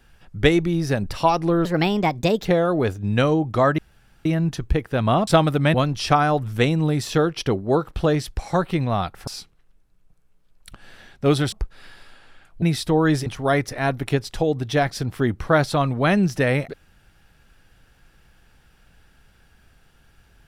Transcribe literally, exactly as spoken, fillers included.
Babies and toddlers remained at daycare with no guardian to pick them up. Some of the men, one child vainly searched a workplace parking lot. For Those are many stories rights advocates told the Jackson Free Press on Wednesday.